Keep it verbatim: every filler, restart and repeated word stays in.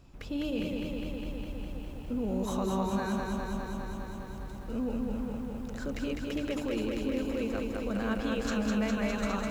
พี่หนูขอร้องนะหนูคือพี่พี่ไปคุยคุยคุยกับหัวหน้าพี่ครั้งนึงได้ไหมคะ